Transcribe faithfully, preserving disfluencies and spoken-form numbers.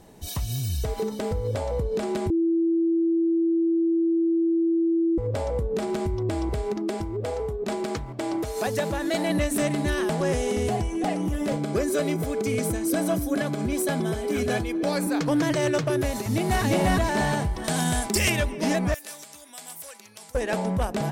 Pachapa menene zeri nawe wenzo nifutisa swezo funa kunisa malila nipoza Oma lelo pa mene nina hera Tira kubenda uduma mafoni no kwera kupapa